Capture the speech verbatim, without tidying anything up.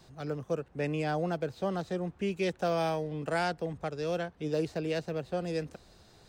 A lo mejor venía una persona a hacer un pique, estaba un rato, un par de horas, y de ahí salía esa persona y dentro